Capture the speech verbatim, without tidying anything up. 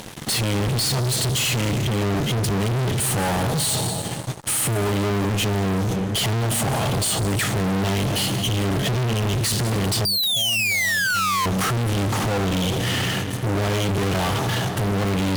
to substitute your intermediate files for your original camera files, which will make your editing experience on the timeline and your preview quality way better than what it